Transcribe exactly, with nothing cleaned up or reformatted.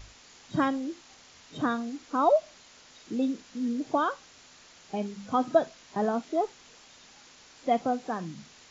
Chan Chang-Hao, Linn Yihua, and Cuthbert Aloysius Shepherdson.